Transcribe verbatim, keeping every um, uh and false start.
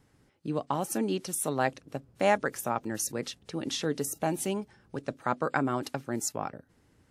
You will also need to select the fabric softener switch to ensure dispensing with the proper amount of rinse water.